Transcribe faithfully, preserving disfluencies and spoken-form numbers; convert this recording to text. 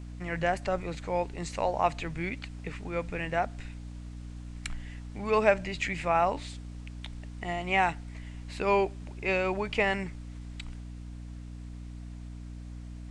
on your desktop. It's called install after boot. If we open it up, we will have these three files, and yeah, so uh, we can